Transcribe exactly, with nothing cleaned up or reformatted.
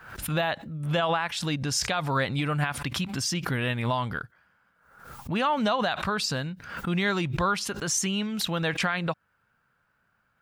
that they'll actually discover it and you don't have to keep the secret any longer. We all know that person who nearly bursts at the seams when they're trying to